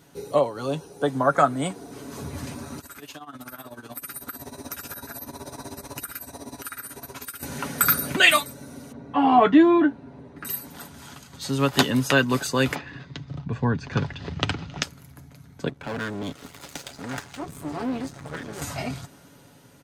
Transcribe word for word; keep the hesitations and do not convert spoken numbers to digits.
Oh, really? Big mark on me? Fish on the rattle reel. They don't. Oh, dude. This is what the inside looks like before it's cooked. It's like powdered meat. So that's fun. You just put it in the egg.